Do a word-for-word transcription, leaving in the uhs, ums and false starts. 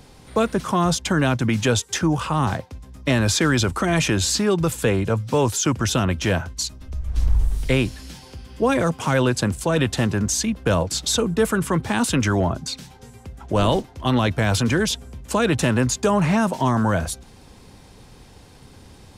But the cost turned out to be just too high, and a series of crashes sealed the fate of both supersonic jets. eight. Why are pilots and flight attendants' seatbelts so different from passenger ones? Well, unlike passengers, flight attendants don't have armrests.